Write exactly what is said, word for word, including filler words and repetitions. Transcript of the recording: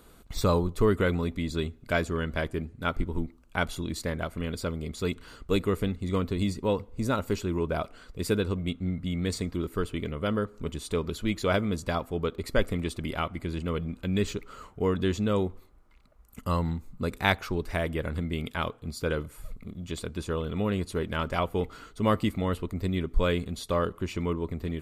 So Torrey Craig, Malik Beasley, guys who are impacted, not people who absolutely stand out for me on a seven-game slate. Blake Griffin, he's going to, he's, well, he's not officially ruled out. They said that he'll be, be missing through the first week of November, which is still this week. So I have him as doubtful, but expect him just to be out because there's no initial, or there's no, um, like actual tag yet on him being out instead of just at this early in the morning. It's right now doubtful. So Markieff Morris will continue to play and start. Christian Wood will continue